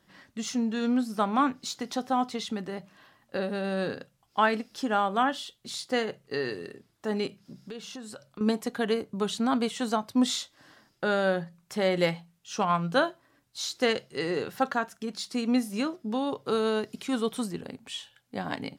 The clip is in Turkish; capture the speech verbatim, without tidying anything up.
düşündüğümüz zaman işte Çatalçeşme'de e, aylık kiralar işte e, hani beş yüz metrekare başına beş yüz altmış e, T L şu anda. İşte e, fakat geçtiğimiz yıl bu e, iki yüz otuz liraymış. Yani